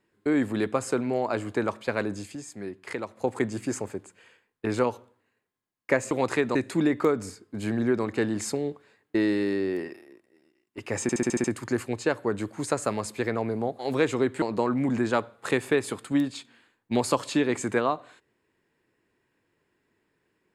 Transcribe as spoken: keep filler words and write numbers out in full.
Eux, ils voulaient pas seulement ajouter leur pierre à l'édifice, mais créer leur propre édifice, en fait. Et genre, casser, rentrer dans tous les codes du milieu dans lequel ils sont et, et casser toutes les frontières, quoi. Du coup, ça, ça m'inspire énormément. En vrai, j'aurais pu, dans le moule déjà préfet sur Twitch, m'en sortir, et cetera.